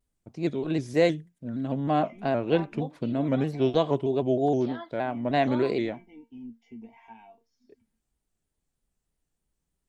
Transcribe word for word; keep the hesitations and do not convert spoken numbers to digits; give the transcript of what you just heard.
هتيجي تقول لي ازاي ان هم غلطوا في ان هم نزلوا ضغطوا وجابوا جول وبتاع، امال نعملوا ايه يعني؟